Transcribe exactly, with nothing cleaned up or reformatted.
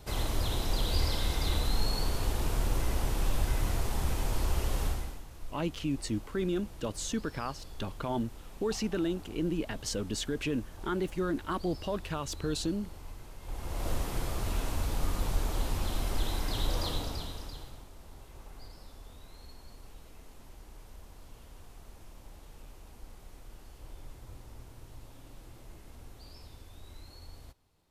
I Q two premium dot supercast dot com, or see the link in the episode description. And if you're an Apple Podcast person,